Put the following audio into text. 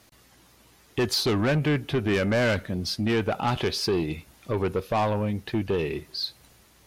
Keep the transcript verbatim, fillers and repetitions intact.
It surrendered to the Americans near the Attersee over the following two days.